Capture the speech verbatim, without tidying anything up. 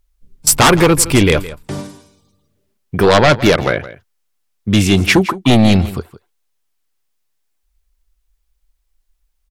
Старгородский лев. Глава первая. Безенчук и нимфы.